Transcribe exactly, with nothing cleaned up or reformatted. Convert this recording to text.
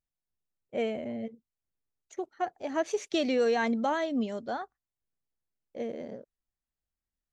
E, Çok ha- e, hafif geliyor yani baymıyor da. E,